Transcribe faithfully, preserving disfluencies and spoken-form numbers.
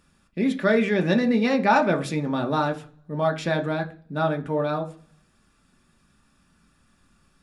He's crazier than any Yank I've ever seen in my life, remarked Shadrach, nodding toward Alf.